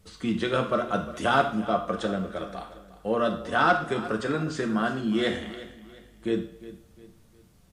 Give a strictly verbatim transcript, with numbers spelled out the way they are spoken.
उसकी जगह पर अध्यात्म का प्रचलन करता है। और अध्यात्म के प्रचलन से मानी यह है कि